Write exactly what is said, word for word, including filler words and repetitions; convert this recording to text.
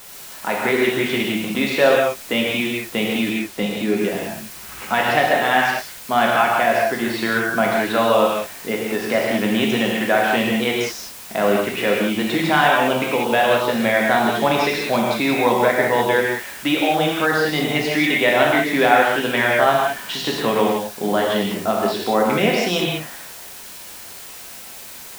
I greatly appreciate if you can do so. Thank you, thank you, thank you again. I just had to ask my podcast producer, Mike Zerzolo, if this guest even needs an introduction. It's Eliud Kipchoge, the two-time Olympic gold medalist in the marathon, the twenty-six point two world record holder, the only person in history to get under two hours for the marathon, just a total legend of the sport. You may have seen